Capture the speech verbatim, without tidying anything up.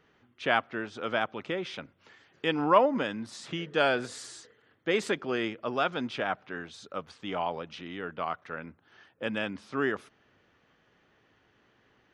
chapters of application. In Romans, he does basically eleven chapters of theology or doctrine, and then three or four